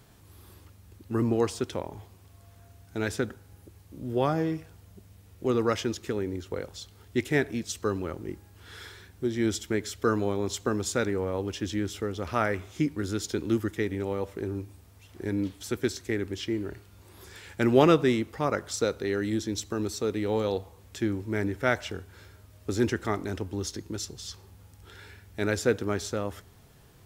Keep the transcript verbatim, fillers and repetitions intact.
remorse at all. And I said, why were the Russians killing these whales? You can't eat sperm whale meat. It was used to make sperm oil and spermaceti oil, which is used for as a high heat-resistant lubricating oil in, in sophisticated machinery. And one of the products that they are using spermaceti oil to manufacture was intercontinental ballistic missiles. And I said to myself,